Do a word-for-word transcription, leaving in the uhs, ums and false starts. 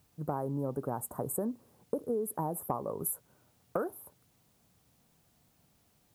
by Neil deGrasse Tyson. It is as follows. Earth,